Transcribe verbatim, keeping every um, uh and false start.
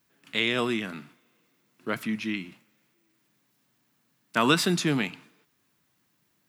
alien, refugee. Now listen to me.